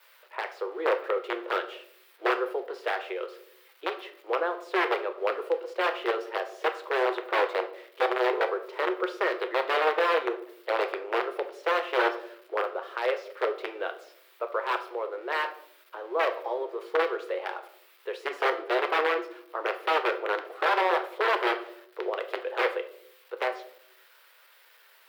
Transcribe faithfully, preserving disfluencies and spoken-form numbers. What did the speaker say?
Packs a real protein punch. Wonderful pistachios. Each one-ounce serving of Wonderful pistachios has six grams of protein, giving you over ten percent of your daily value and making Wonderful pistachios one of the highest protein nuts. But perhaps more than that, I love all of the flavors they have. Their sea salt and vinegar ones are my favorite when I'm craving that flavor but want to keep it healthy. But that's